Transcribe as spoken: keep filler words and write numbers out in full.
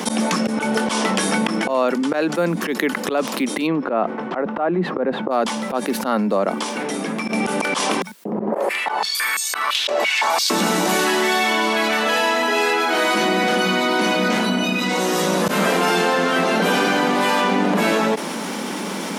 और Melbourne cricket club की team का अड़तालीस बरस बाद पाकिस्तान दौरा।